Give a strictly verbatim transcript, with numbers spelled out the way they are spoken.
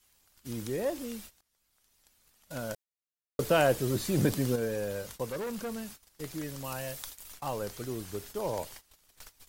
І Веді повертається з усіма тими подарунками, які він має, але плюс до цього